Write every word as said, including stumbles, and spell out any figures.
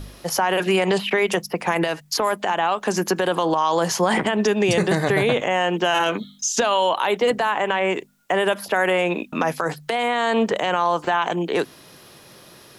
side of the industry just to kind of sort that out because it's a bit of a lawless land in the industry. and um, so I did that and I ended up starting my first band and all of that. And it